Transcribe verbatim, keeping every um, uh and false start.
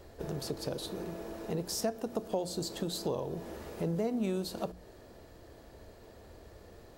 them successfully, and accept that the pulse is too slow, and then use a